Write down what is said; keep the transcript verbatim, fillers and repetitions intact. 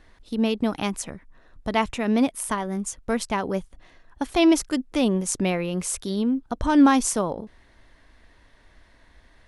He made no answer, but after a minute's silence burst out with, "A famous good thing, this marrying scheme, upon my soul!"